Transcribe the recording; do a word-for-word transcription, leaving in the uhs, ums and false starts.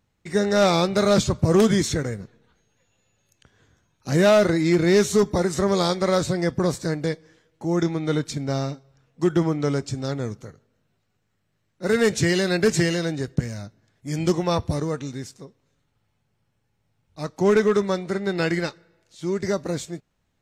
ఏకంగా ఆంధ్ర రాష్ట్ర పరువు తీశాడు ఆయన. అయ్యా ఈ రేసు పరిశ్రమలు ఆంధ్ర రాష్ట్రంగా ఎప్పుడు వస్తాయంటే కోడి ముందలు వచ్చిందా గుడ్డు ముందలు వచ్చిందా అని అడుగుతాడు. అరే నేను చేయలేనంటే చేయలేనని చెప్పాయా, ఎందుకు మా పరువు అట్లు తీస్తావు? ఆ కోడిగుడు మంత్రిని నేను అడిగిన సూటిగా ప్రశ్న,